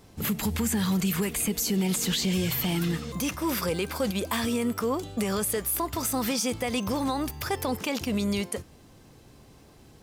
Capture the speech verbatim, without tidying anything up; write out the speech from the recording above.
vous propose un rendez-vous exceptionnel sur Chérie F M. Découvrez les produits Harry and Co, des recettes cent pour cent végétales et gourmandes prêtes en quelques minutes.